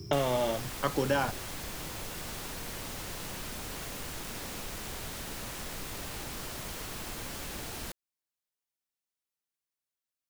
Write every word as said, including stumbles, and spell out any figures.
เอ่อ Agoda